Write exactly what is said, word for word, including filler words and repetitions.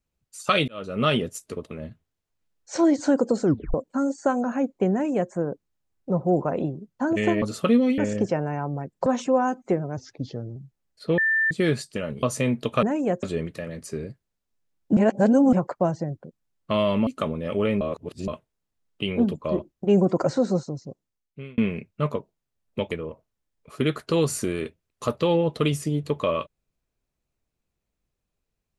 サイダーじゃないやつってことね。そういう、そういうこと、そういうこと。炭酸が入ってないやつの方がいい。炭酸えー、それはいいが好きね。じゃない、あんまり。シュワシュワっていうのが好きじゃない。ソージュースって何？ パーセント果ないやつ。汁みたいなやつ？いや、飲むひゃくパーセント。ああ、まあいいかもね。オレンジとか、リンうん。ゴとか。リンゴとか、そうそうそうそう。うん、うん。なんか、だけど、フルクトース、果糖を取りすぎとか、